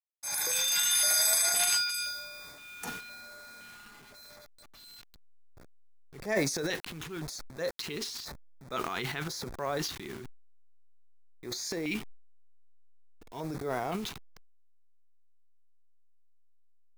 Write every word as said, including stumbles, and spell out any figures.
Okay, so that concludes that test, but I have a surprise for you. You'll see on the ground